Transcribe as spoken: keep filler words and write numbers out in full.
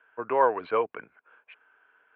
Her door was open.